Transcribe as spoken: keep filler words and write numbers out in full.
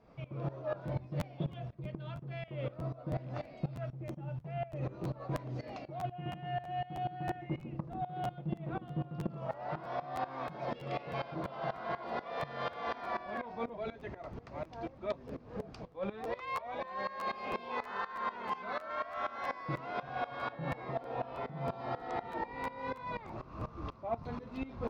संगत जी